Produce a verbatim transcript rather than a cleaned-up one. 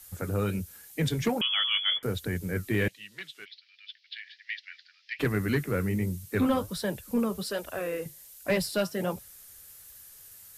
i hvert fald havde en intention af staten, at det er de mindst velstillede, der skal betale de mest velstillede. Det kan vel ikke være meningen? hundrede procent, hundrede procent. Og, og jeg synes også, det er enormt